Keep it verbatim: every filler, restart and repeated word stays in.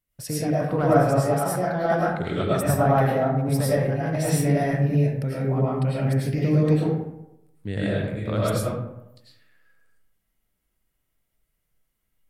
siitä tulee sellaisia asiakkaita, kyllä. Sitä vaikeaa niin selvittää ne silleen niin, että toi juoma on tosiaan digitoitu. Mielenkiintoista.